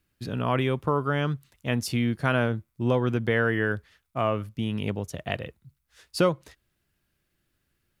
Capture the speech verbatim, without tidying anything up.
an audio program and to kind of lower the barrier of being able to edit. So